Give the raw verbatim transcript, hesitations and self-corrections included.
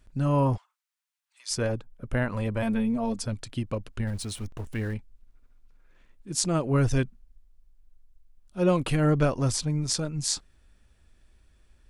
"No," he said, apparently abandoning all attempt to keep up appearances with Porphyry. "It's not worth it. I don't care about lessening the sentence."